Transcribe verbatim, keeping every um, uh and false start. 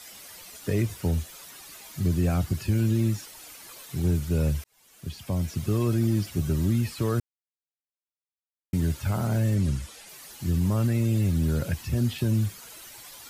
faithful with the opportunities, with the responsibilities, with the resources, your time and your money and your attention